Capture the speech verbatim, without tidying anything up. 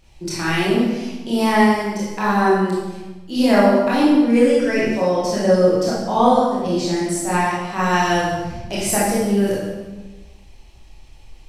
time. And, um, you know, I'm really grateful to the, to all of the patients that have accepted me with